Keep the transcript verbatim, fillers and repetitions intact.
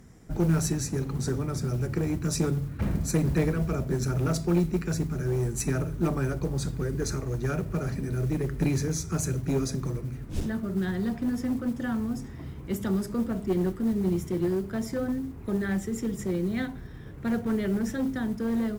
CONACYT y el Consejo Nacional de Acreditación se integran para pensar las políticas y para evidenciar la manera como se pueden desarrollar para generar directrices asertivas en Colombia. La jornada en la que nos encontramos estamos compartiendo con el Ministerio de Educación, CONACYT y el C N A para ponernos al tanto de la